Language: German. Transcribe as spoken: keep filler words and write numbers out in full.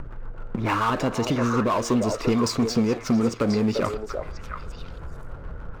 Ja, tatsächlich ist es aber auch so ein System, das funktioniert zumindest bei mir nicht auf